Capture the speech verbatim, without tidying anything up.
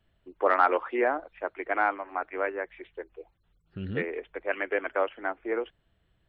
y por analogía se aplican a la normativa ya existente, uh-huh. eh, especialmente de mercados financieros,